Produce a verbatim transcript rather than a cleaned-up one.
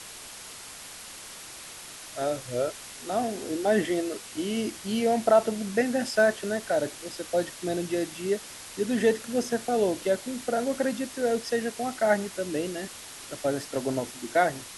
Aham. Não, imagino. E, e é um prato bem versátil, né, cara? Que você pode comer no dia a dia. E do jeito que você falou, que é com frango, eu acredito eu que seja com a carne também, né? Pra fazer estrogonofe de carne.